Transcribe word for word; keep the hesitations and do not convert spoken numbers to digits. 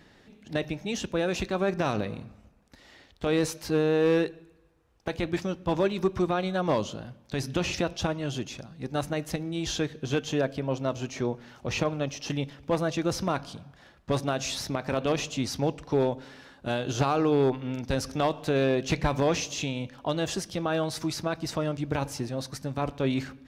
Najpiękniejszy pojawia się kawałek dalej. To jest tak, jakbyśmy powoli wypływali na morze. To jest doświadczanie życia. Jedna z najcenniejszych rzeczy, jakie można w życiu osiągnąć, czyli poznać jego smaki. Poznać smak radości, smutku, żalu, tęsknoty, ciekawości. One wszystkie mają swój smak i swoją wibrację, w związku z tym warto ich